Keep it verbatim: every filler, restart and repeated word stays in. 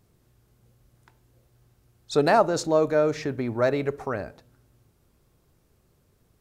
So now this logo should be ready to print.